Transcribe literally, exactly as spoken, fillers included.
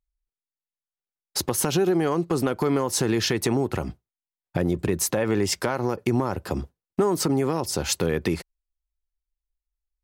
С пассажирами он познакомился лишь этим утром. Они представились Карло и Марком, но он сомневался, что это их